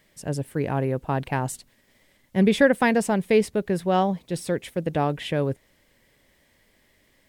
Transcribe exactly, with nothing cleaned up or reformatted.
as a free audio podcast. And be sure to find us on Facebook as well. Just search for The Dog Show with